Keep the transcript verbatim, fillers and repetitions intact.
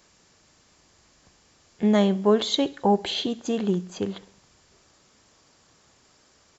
наибольший общий делитель